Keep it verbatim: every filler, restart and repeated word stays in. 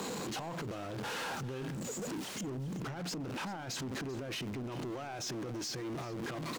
talk about that, you know, perhaps in the past we could have actually given up less and got the same outcome.